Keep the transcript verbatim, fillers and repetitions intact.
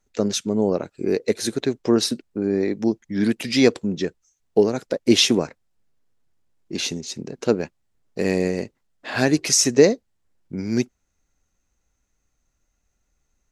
danışmanı olarak, e, executive producer, e, bu yürütücü yapımcı olarak da eşi var işin içinde. Tabii. E, her ikisi de mü